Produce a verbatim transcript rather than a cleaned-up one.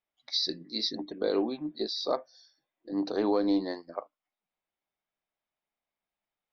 deg seddis n tmerwin deg ṣṣaf n tɣiwanin-nneɣ.